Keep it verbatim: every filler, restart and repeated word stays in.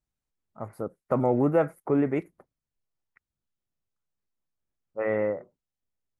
ابسط. طب موجودة في كل بيت؟ آه،